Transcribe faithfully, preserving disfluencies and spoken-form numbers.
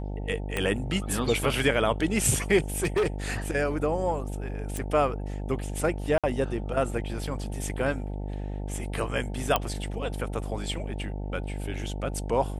Elle, elle a une bite, quoi. Enfin, je veux dire, elle a un pénis. C'est au bout d'un moment, c'est pas. Donc c'est vrai qu'il y a, il y a des bases d'accusation. Tu te dis, c'est quand même, c'est quand même bizarre parce que tu pourrais te faire ta transition et tu, bah, tu fais juste pas de sport.